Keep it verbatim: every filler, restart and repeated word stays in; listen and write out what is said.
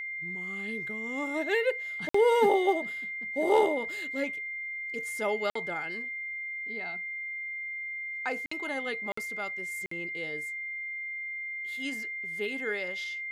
my God. Oh, oh, like, it's so well done. Yeah. I think what I like most about this scene is he's Vader-ish